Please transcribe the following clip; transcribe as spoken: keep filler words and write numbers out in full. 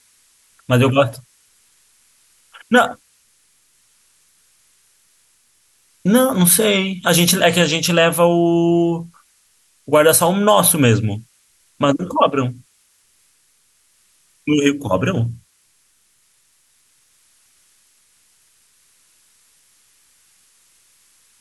Mas eu gosto. Não, não, não sei. A gente, é que a gente leva o, o guarda-sol nosso mesmo. Mas não cobram. No Rio cobram?